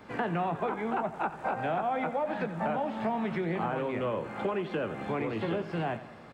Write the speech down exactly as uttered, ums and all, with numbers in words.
No, you... No, you... What was the most homers you hit in one year? I don't know. twenty-seven. twenty-seven. twenty-seven. Listen to that.